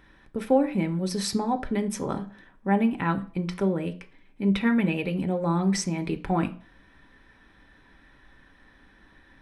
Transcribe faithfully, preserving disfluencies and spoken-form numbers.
Before him was a small peninsula running out into the lake and terminating in a long sandy point.